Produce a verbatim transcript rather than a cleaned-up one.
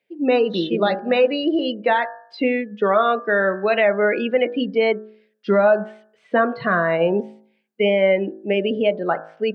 Maybe. She like maybe he got too drunk or whatever. Even if he did drugs sometimes, then maybe he had to like sleep